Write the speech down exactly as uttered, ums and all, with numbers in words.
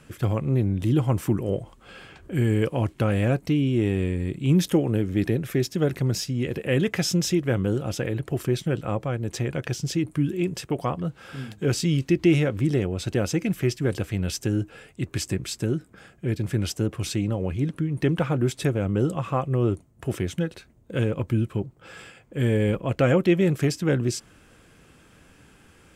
efterhånden en lille håndfuld år. Øh, og der er det øh, enestående ved den festival, kan man sige, at alle kan sådan set være med, altså alle professionelt arbejdende teater kan sådan set byde ind til programmet mm. og sige, det er det her, vi laver. Så det er altså ikke en festival, der finder sted et bestemt sted. Øh, den finder sted på scener over hele byen. Dem, der har lyst til at være med og har noget professionelt øh, at byde på. Øh, og der er jo det ved en festival, hvis